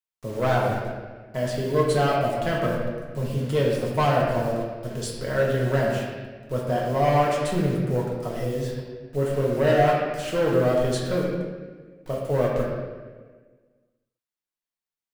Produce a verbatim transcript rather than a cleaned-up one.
The rabbit, as he looks out of temper when he gives the fire pole a disparaging wrench with that large tuning fork of his, which would wear out the shoulder of his coat, but for a